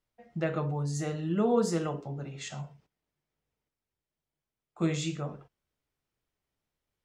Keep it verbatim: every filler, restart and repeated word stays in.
da ga bo zelo, zelo pogrešal, ko je žigal.